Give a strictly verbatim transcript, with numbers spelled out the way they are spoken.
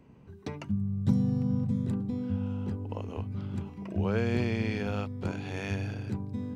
Way up ahead,